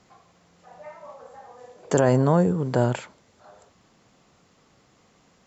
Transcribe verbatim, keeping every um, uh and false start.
тройной удар